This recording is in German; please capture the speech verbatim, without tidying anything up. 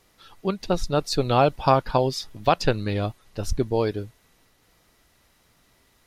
Und das Nationalparkhaus Wattenmeer, das Gebäude.